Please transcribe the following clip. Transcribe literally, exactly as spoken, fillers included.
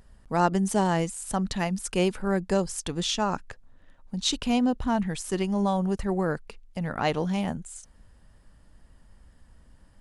Robin's eyes sometimes gave her a ghost of a shock when she came upon her sitting alone with her work in her idle hands.